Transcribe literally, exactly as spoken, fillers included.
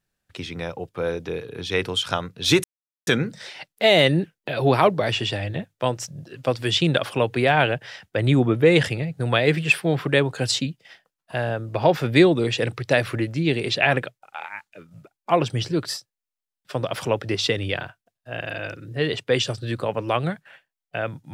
verkiezingen op uh, de zetels gaan zitten. En uh, hoe houdbaar ze zijn. Hè? Want wat we zien de afgelopen jaren bij nieuwe bewegingen, ik noem maar eventjes Forum voor Democratie, uh, behalve Wilders en de Partij voor de Dieren is eigenlijk uh, alles mislukt van de afgelopen decennia. Uh, de S P staat natuurlijk al wat langer. Uh,